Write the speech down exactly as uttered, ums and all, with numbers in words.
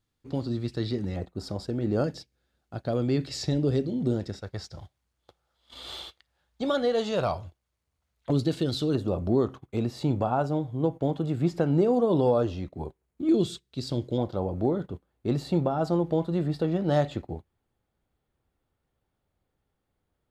ponto de vista genético são semelhantes, acaba meio que sendo redundante essa questão. De maneira geral, os defensores do aborto, eles se embasam no ponto de vista neurológico. E os que são contra o aborto, eles se embasam no ponto de vista genético.